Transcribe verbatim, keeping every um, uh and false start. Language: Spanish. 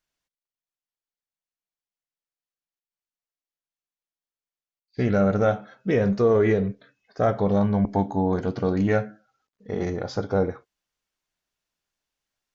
Sí, la verdad. Bien, todo bien. Estaba acordando un poco el otro día eh, acerca de la